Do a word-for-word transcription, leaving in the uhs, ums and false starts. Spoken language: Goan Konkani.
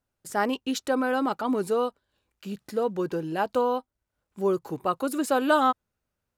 दिसांनी इश्ट मेळ्ळो म्हाका म्हजो. कितलो बदल्ला तो. वळखुपाकूच विसरलों हांव.